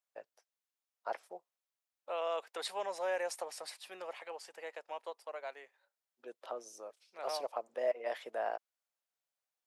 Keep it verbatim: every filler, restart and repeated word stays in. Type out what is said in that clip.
عارفه؟ اه كنت بشوفه وانا صغير يا اسطى، بس ما شفتش منه غير حاجه بسيطه كده، كانت ماما بتقعد تتفرج عليه. بتهزر. اشرف عباقي يا اخي ده